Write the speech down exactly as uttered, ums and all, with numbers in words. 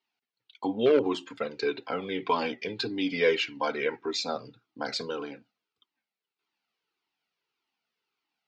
A war was prevented only by intermediation by the emperor's son, Maximilian.